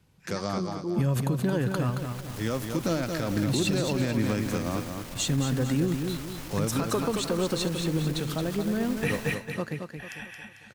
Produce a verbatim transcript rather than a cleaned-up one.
קרא. יואב קוטנר יקר. יואב קוטנר יקר, בניגוד לאורלי יניב היקרה. שם ההדדיות. אני צריכה כל פעם שאתה אומר את השם שלי באמת שלך להגיד מהר? לא, לא. אוקיי.